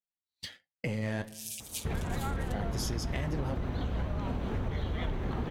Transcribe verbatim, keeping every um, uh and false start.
and practices, and it'll help